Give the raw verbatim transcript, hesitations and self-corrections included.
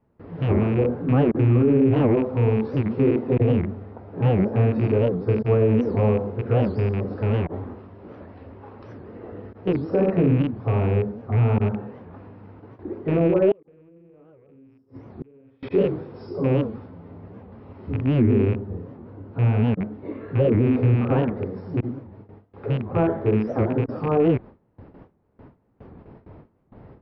Might be really helpful to keep it in, as you get this way of addressing its correct. The second part, uh, in a way, the shifts of view uh, that you can practice. You can practice at the time